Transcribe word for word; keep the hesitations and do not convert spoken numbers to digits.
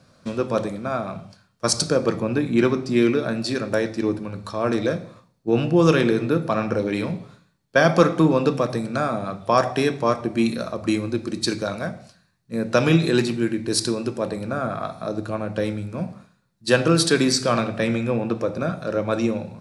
வந்து பார்த்திங்கன்னா ஃபஸ்ட்டு பேப்பருக்கு வந்து இருபத்தி ஏழு அஞ்சு ரெண்டாயிரத்தி இருபத்தி மூணு காலையில் ஒம்போதரைலேருந்து பன்னெண்டரை வரையும். பேப்பர் டூ வந்து பார்த்திங்கன்னா பார்ட் ஏ பார்ட் பி அப்படி வந்து பிரிச்சுருக்காங்க. தமிழ் எலிஜிபிலிட்டி டெஸ்ட்டு வந்து பார்த்திங்கன்னா அதுக்கான டைமிங்கும் ஜென்ரல் ஸ்டடீஸ்க்கான டைமிங்கும் வந்து பார்த்திங்கன்னா மதியம்